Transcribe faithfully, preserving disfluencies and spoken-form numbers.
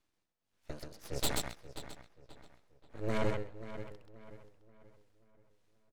filter. And then